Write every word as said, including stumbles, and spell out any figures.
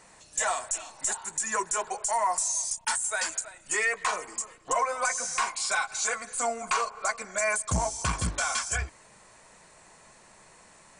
Yeah, Mister G O double R, I say, yeah, buddy. Rolling like a big shot, Chevy tuned up like a NASCAR pit stop.